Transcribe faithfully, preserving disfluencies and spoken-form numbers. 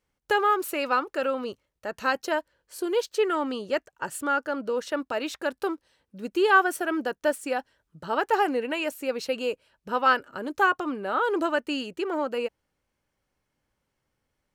उत्तमां सेवां करोमि, तथा च सुनिश्चिनोमि यत् अस्माकं दोषं परिष्कर्तुं द्वितीयावसरं दत्तस्य भवतः निर्णयस्य विषये भवान् अनुतापं न अनुभवति इति महोदय।